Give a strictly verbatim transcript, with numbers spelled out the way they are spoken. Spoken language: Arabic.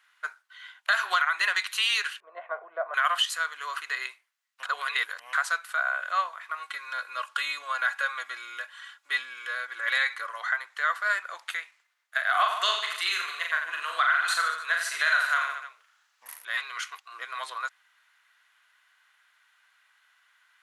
اهون عندنا بكتير من احنا نقول لا ما نعرفش السبب اللي هو فيه ده ايه. هو حسد فاه احنا ممكن نرقيه ونهتم بال... بال... بالعلاج الروحاني بتاعه فيبقى اوكي. افضل بكتير من ان احنا نقول ان هو عنده سبب نفسي لا نفهمه، لان مش لان معظم الناس